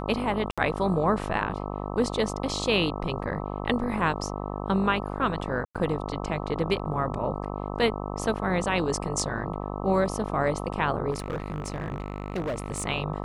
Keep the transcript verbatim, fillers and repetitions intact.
It had a trifle more fat, was just a shade pinker, and perhaps a micrometer could have detected a bit more bulk, but so far as I was concerned, or so far as the calories were concerned, it was the same.